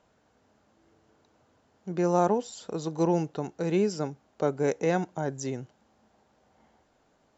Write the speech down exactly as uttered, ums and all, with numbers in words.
белорус с грунтом ризом пгм один